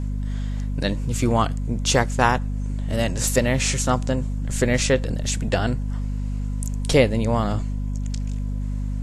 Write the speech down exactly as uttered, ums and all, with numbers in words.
And then if you want, check that, and then just finish or something, or finish it, and then it should be done. Okay, then you wanna